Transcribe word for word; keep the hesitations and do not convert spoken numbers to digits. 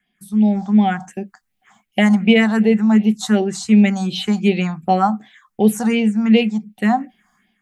Mezun oldum artık. Yani bir ara dedim hadi çalışayım hani işe gireyim falan. O sıra İzmir'e gittim.